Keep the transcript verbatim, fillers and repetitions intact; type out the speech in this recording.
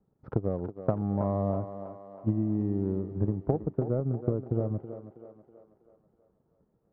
сказал. Там а, и дрим-поп, это, да, называется жанр.